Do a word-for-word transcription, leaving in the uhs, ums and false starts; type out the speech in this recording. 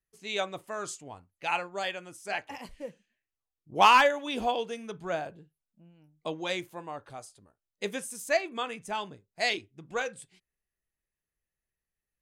on the first one. Got it right on the second. Why are we holding the bread mm. away from our customer? If it's to save money, tell me. Hey, the bread's...